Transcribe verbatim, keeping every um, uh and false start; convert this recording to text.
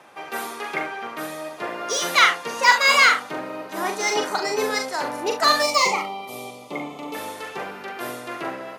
この荷物を積み込むのだ。